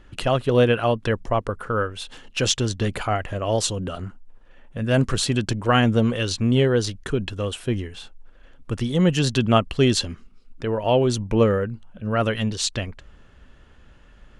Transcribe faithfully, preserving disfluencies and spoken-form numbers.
calculated out their proper curves, just as Descartes had also done, and then proceeded to grind them as near as he could to those figures. But the images did not please him. They were always blurred and rather indistinct.